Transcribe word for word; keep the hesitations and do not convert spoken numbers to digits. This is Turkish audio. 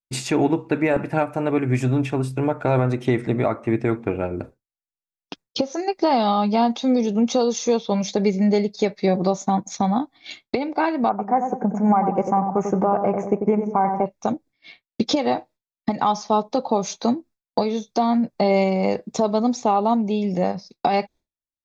iç içe olup da bir, bir taraftan da böyle vücudunu çalıştırmak kadar bence keyifli bir aktivite yoktur herhalde. Kesinlikle ya. Yani tüm vücudum çalışıyor sonuçta, bir zindelik yapıyor bu da san- sana. Benim galiba birkaç sıkıntım vardı geçen koşuda, eksikliğimi fark ettim. Bir kere hani asfaltta koştum. O yüzden eee, tabanım sağlam değildi.